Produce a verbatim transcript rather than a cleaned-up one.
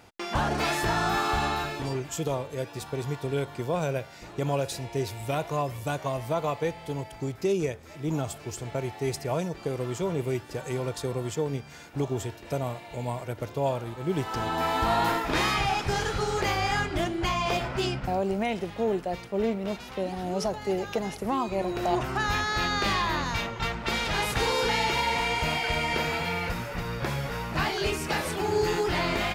Mul süda jättis päris mitu lööki vahele ja ma oleksin teis väga, väga, väga pettunud, kui teie linnast, kust on pärit Eesti ainuke Eurovisiooni võitja, ei oleks Eurovisiooni lugusid täna oma repertuaari lülitanud. Oli meeldiv kuulda, et volüüminuppi osati kenasti maha keerata. Kallis kas kuule!